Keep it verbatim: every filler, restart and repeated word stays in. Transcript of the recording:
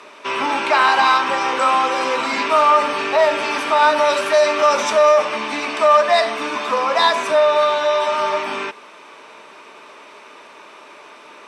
Tu caramelo de limón, en mis manos tengo yo y con él tu corazón.